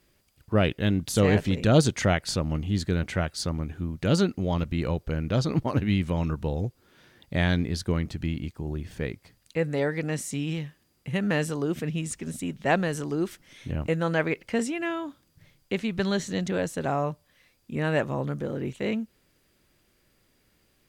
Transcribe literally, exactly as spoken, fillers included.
Right. And so Sadly. if he does attract someone, he's going to attract someone who doesn't want to be open, doesn't want to be vulnerable, and is going to be equally fake. And they're going to see him as aloof, and he's going to see them as aloof. Yeah. And they'll never get, because, you know, if you've been listening to us at all, you know that vulnerability thing?